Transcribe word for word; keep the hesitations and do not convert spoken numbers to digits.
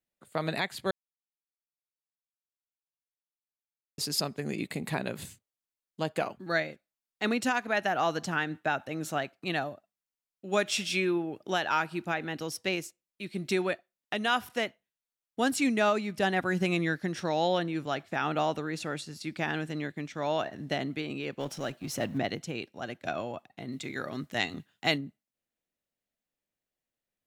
from an expert, this is something that you can kind of let go. Right. And we talk about that all the time about things like, you know, what should you let occupy mental space? You can do it enough that once you know you've done everything in your control and you've like found all the resources you can within your control, and then being able to, like you said, meditate, let it go and do your own thing. And